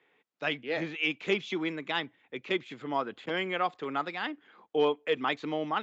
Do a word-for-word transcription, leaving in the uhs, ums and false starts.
They yeah. it keeps you in the game. It keeps you from either turning it off to another game, or it makes them more money.